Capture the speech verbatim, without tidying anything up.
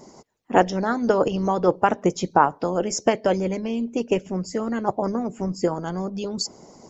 Ragionando in modo partecipato rispetto agli elementi che funzionano o non funzionano di un sistema.